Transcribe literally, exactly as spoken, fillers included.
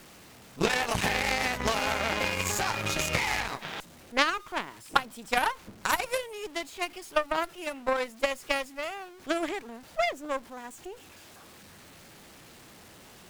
Little Hitler, such a scam! Now, class. My teacher? I will need the Czechoslovakian boy's desk as well. Little Hitler, where's Little Pulaski?